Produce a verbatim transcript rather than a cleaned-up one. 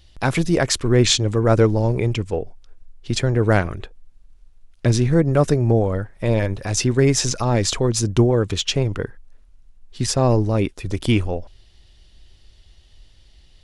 After the expiration of a rather long interval, he turned around. As he heard nothing more, and as he raised his eyes towards the door of his chamber, he saw a light through the keyhole.